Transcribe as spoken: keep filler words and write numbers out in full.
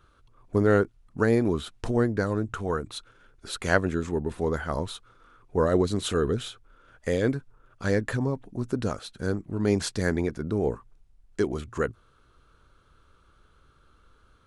When the rain was pouring down in torrents, the scavengers were before the house where I was in service, and I had come up with the dust and remained standing at the door. It was dreadful.